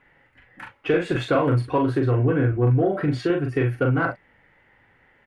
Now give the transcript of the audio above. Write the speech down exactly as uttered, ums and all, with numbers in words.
Joseph Stalin's policies on women were more conservative than that.